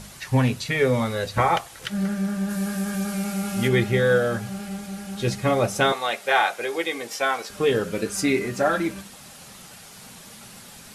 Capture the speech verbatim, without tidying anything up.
twenty-two on the top, you would hear just kind of a sound like that, but it wouldn't even sound as clear. But it's see, it's already